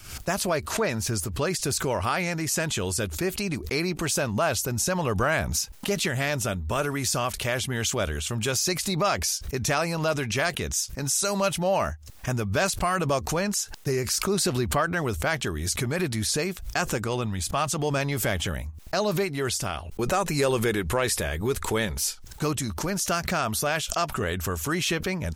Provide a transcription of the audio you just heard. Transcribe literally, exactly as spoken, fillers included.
That's why Quince is the place to score high-end essentials at fifty to eighty percent less than similar brands. Get your hands on buttery soft cashmere sweaters from just sixty bucks, Italian leather jackets, and so much more. And the best part about Quince, they exclusively partner with factories committed to safe, ethical, and responsible manufacturing. Elevate your style without the elevated price tag with Quince. Go to quince.com slash upgrade for free shipping and